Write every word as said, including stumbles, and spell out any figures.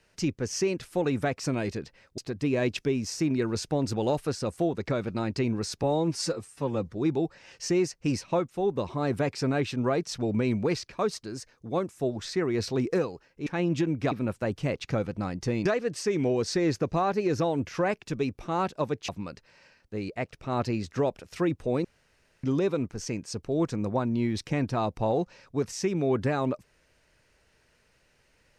eighty percent fully vaccinated. D H B's Senior Responsible Officer for the COVID nineteen response, Philip Weibel, says he's hopeful the high vaccination rates will mean West Coasters won't fall seriously ill, change in even if they catch COVID nineteen. David Seymour says the party is on track to be part of a government. The ACT party's dropped three points, eleven percent support in the One News Kantar poll, with Seymour down